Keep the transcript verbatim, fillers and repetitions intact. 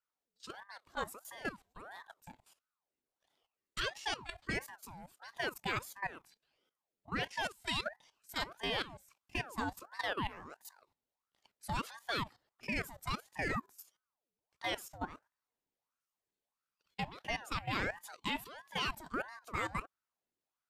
Human positive, reactive. Action representative because gas root. We can think sometimes comes automatic. So if you think positive thoughts, this one, it becomes a reality as you get to understand.